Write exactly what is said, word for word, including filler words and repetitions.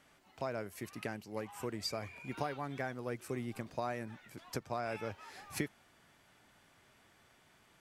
played over fifty games of league footy. So you play one game of league footy, you can play, and to play over fifty.